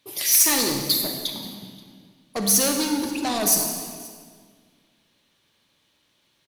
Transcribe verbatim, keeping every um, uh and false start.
Silent for a time, observing the plaza.